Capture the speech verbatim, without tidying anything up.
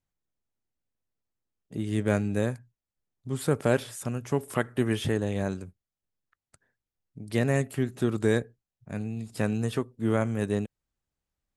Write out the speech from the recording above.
İyi ben de. Bu sefer sana çok farklı bir şeyle geldim. Genel kültürde hani kendine çok güvenmediğini